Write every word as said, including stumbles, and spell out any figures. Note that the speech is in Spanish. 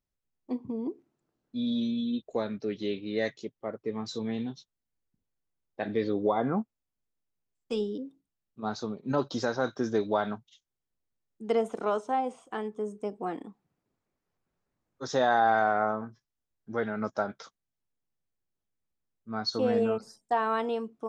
Ujú. Y cuando llegué a qué parte más o menos, tal vez Guano, Sí. más o menos, no, quizás antes de Guano. Dressrosa es antes de Guano. O sea, bueno, no tanto, más o Que menos. estaban en